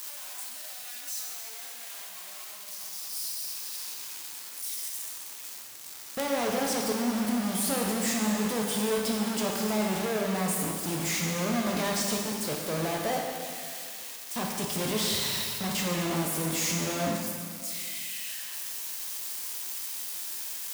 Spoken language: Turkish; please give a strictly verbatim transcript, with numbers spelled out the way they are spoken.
Valla gerçekten o gün olsaydım şu an burada oturuyor, kendince akıllar veriyor olmazdım diye düşünüyorum ama gerçi teknik direktörler de taktik verir, maç oynamaz diye düşünüyorum.